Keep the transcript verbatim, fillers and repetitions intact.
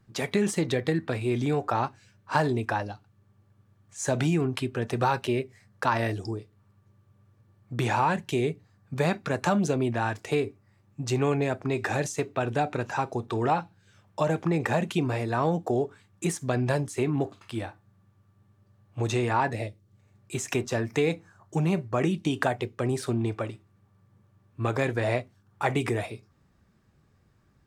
जटिल से जटिल पहेलियों का हल निकाला। सभी उनकी प्रतिभा के कायल हुए। बिहार के वह प्रथम जमींदार थे जिन्होंने अपने घर से पर्दा प्रथा को तोड़ा और अपने घर की महिलाओं को इस बंधन से मुक्त किया। मुझे याद है, इसके चलते उन्हें बड़ी टीका टिप्पणी सुननी पड़ी, मगर वह अडिग रहे।